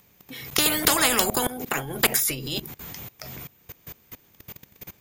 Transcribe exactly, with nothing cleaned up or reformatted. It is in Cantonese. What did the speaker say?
見到你老公等的士